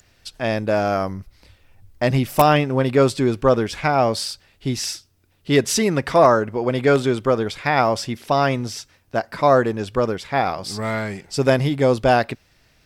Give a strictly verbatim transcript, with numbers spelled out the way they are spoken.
and um, and he find when he goes to his brother's house, he's he had seen the card, but when he goes to his brother's house, he finds that card in his brother's house. Right. So then he goes back